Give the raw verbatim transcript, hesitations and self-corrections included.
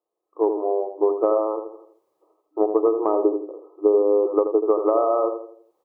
como cosas, como cosas malas de lo que son las